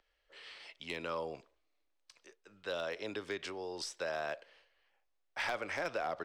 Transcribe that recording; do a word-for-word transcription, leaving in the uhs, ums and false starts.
You know, the individuals that haven't had the opportunity